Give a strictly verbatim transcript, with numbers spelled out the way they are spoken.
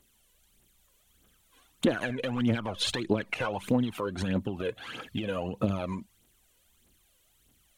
Yeah, and, and when you have a state like California, for example, that, you know, um,